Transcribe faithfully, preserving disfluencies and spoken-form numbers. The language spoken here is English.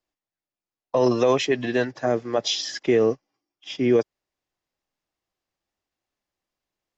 Although she didn't have much skill, she was